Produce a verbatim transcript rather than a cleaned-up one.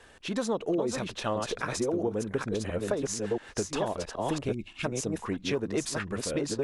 She does not always have the chance to ask the woman bitten in her face, the tart, thinking, handsome creature that Ibsen prefers,